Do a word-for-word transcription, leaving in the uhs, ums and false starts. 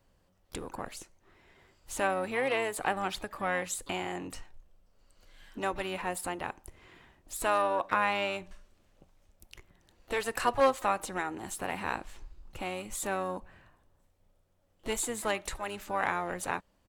do a course. So here it is. I launched the course and nobody has signed up. So I, there's a couple of thoughts around this that I have. Okay. So this is like twenty-four hours after